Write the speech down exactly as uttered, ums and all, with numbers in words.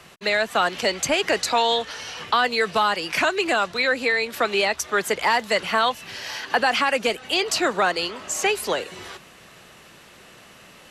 Marathon can take a toll on your body. Coming up, we are hearing from the experts at Advent Health about how to get into running safely.